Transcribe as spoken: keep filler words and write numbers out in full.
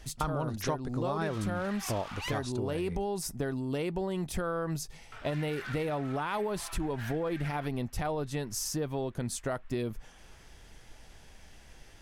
I'm on a tropical island. Terms. Oh, the they're labels. They're labeling terms, and they, they allow us to avoid having intelligent, civil, constructive